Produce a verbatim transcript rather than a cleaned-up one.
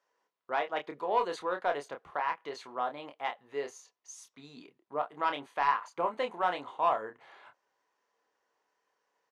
right? Like the goal of this workout is to practice running at this speed, running fast. Don't think running hard.